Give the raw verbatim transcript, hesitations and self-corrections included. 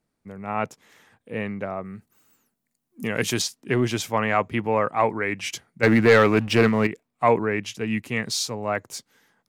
they're not. And, um, you know, it's just, it was just funny how people are outraged. I mean, they are legitimately outraged that you can't select